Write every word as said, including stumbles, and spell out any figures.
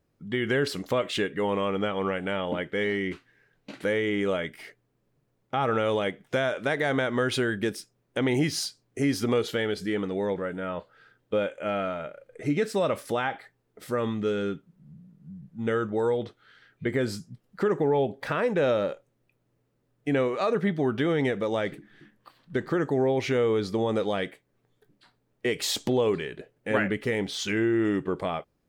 dude, there's some fuck shit going on in that one right now. Like they, they like, I don't know, like that, that guy, Matt Mercer gets, I mean, he's, he's the most famous D M in the world right now, but uh, he gets a lot of flack from the nerd world because Critical Role kind of, you know, other people were doing it, but like the Critical Role show is the one that like exploded and right. became super pop.